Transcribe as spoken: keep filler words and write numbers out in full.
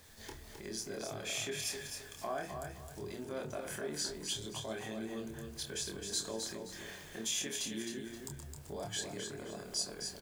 is that uh, Shift I will invert that freeze, which is a quite handy one, especially when you're sculpting, and Shift U will actually get rid of that. So